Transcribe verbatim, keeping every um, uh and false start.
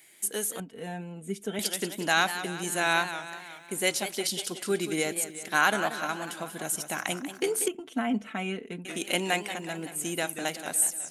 ist und ähm, sich zurechtfinden darf in dieser gesellschaftlichen Struktur, die wir jetzt gerade noch haben und hoffe, dass sich da einen winzigen kleinen Teil irgendwie ändern kann, damit sie da vielleicht was